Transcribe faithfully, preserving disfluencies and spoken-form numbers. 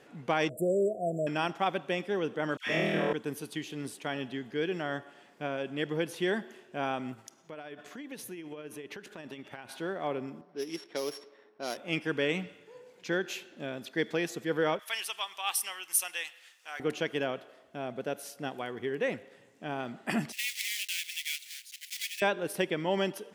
By day, I'm a nonprofit banker with Bremer Bank, with institutions trying to do good in our uh, neighborhoods here. Um, but I previously was a church planting pastor out on the East Coast, uh, Anchor Bay Church. Uh, it's a great place. So if you ever out, find yourself out in Boston over the Sunday, uh, go check it out. Uh, but that's not why we're here today. Um, today we're here to dive into God's Word. So before we do that, let's take a moment